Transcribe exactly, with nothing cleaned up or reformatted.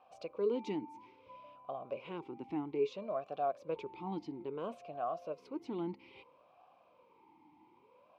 religions. Well, on behalf of the Foundation Orthodox Metropolitan Damascenos of Switzerland,